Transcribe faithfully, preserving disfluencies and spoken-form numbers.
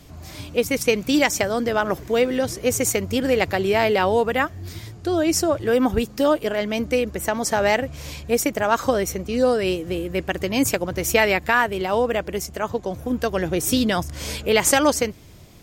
ese sentir hacia dónde van los pueblos, ese sentir de la calidad de la obra. Todo eso lo hemos visto y realmente empezamos a ver ese trabajo de sentido de, de, de pertenencia, como te decía, de acá, de la obra, pero ese trabajo conjunto con los vecinos, el hacerlo sentir